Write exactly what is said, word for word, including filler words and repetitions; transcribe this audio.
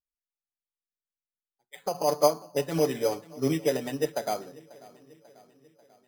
Aquesta porta té de modillons, l'únic element destacable.